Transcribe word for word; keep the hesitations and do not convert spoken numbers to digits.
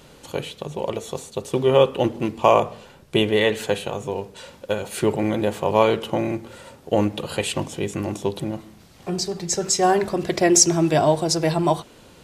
Recht, also alles, was dazugehört, und ein paar B W L-Fächer, also äh, Führung in der Verwaltung und Rechnungswesen und so Dinge. Und so die sozialen Kompetenzen haben wir auch. Also wir haben auch